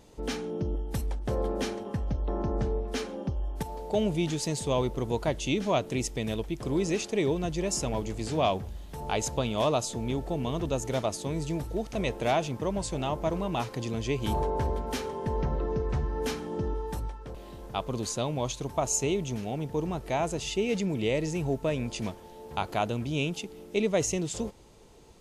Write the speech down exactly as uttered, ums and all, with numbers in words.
Com um vídeo sensual e provocativo, a atriz Penélope Cruz estreou na direção audiovisual. A espanhola assumiu o comando das gravações de um curta-metragem promocional para uma marca de lingerie. A produção mostra o passeio de um homem por uma casa cheia de mulheres em roupa íntima. A cada ambiente, ele vai sendo surpreendido